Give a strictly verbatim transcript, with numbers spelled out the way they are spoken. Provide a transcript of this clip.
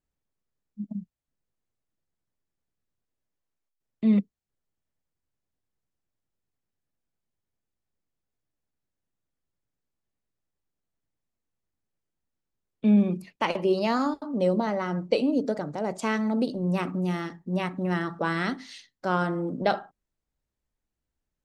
Ừ. Ừ, tại vì nhá, nếu mà làm tĩnh thì tôi cảm thấy là Trang nó bị nhạt nhòa nhạt nhòa quá, còn động